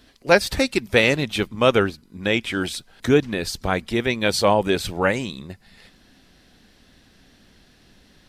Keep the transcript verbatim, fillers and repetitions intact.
Let's take advantage of Mother Nature's goodness by giving us all this rain.